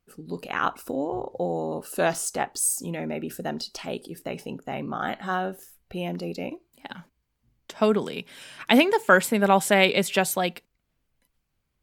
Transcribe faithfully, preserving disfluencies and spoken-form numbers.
look out for, or first steps, you know, maybe for them to take if they think they might have P M D D? Yeah, totally. I think the first thing that I'll say is just like